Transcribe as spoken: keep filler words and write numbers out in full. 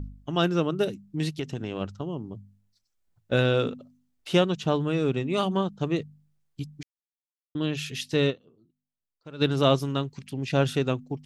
Ama aynı zamanda müzik yeteneği var, tamam mı? Ee, Piyano çalmayı öğreniyor ama tabii gitmiş işte Karadeniz ağzından kurtulmuş, her şeyden kurtulmuş.